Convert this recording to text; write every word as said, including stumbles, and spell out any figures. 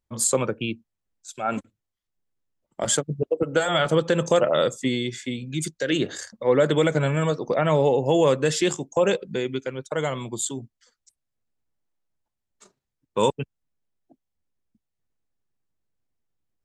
الصمد اكيد تسمع عنه. اشرف عبد الباسط ده يعتبر تاني قارئ في في جه في التاريخ. هو دلوقتي بيقول لك انا انا وهو هو ده شيخ وقارئ ب- ب- كان بيتفرج على ام كلثوم. فهو